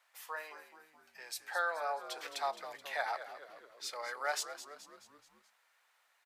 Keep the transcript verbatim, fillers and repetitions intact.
frame is parallel to the top of the cap, so I rest